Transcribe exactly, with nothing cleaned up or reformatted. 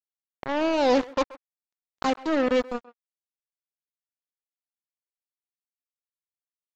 오, 아주 오래된